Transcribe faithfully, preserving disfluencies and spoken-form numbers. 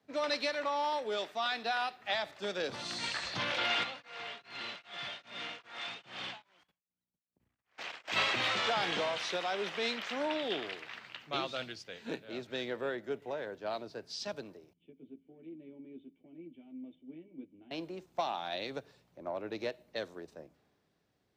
Going to get it all? We'll find out after this. John Goss said I was being cruel. Mild understatement. Yeah. He's being a very good player. John is at seventy. Chip is at forty, Naomi is at twenty. John must win with ninety-five in order to get everything.